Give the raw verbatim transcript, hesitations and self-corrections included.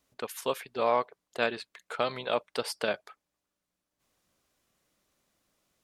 the fluffy dog that is coming up the step.